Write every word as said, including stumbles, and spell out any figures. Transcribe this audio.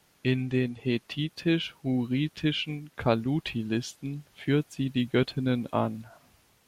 In den hethitisch-hurritischen Kaluti-Listen führt sie die Göttinnen an.